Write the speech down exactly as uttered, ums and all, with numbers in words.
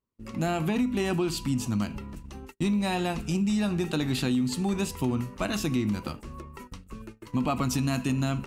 na very playable speeds naman. Yun nga lang, hindi lang din talaga siya yung smoothest phone para sa game na to. Mapapansin natin na